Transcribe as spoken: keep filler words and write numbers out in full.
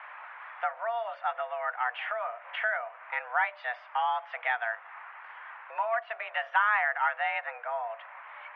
The rules of the Lord are true, true and righteous altogether. More to be desired are they than gold,